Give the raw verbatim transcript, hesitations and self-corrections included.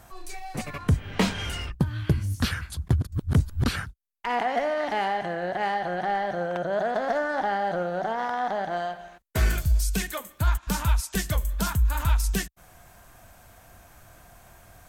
Stick 'em, ha ha ha, stick 'em, ha ha ha, stick.